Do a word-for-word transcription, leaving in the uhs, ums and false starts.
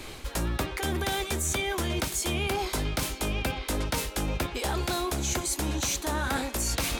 Я научусь мечтать.